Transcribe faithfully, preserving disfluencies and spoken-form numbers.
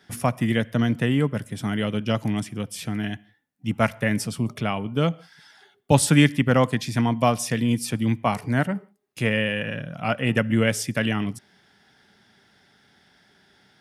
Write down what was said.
fatti direttamente io perché sono arrivato già con una situazione di partenza sul cloud. Posso dirti però che ci siamo avvalsi all'inizio di un partner che è A W S italiano.